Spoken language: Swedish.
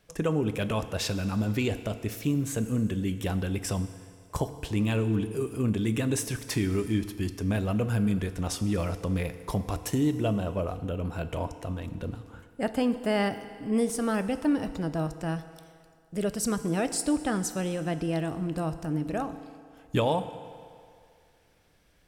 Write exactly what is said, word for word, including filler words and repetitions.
till de olika datakällorna men veta att det finns en underliggande liksom, kopplingar och underliggande struktur och utbyte mellan de här myndigheterna som gör att de är kompatibla med varandra, de här datamängderna. Jag tänkte, ni som arbetar med öppna data, det låter som att ni har ett stort ansvar i att värdera om datan är bra. Ja,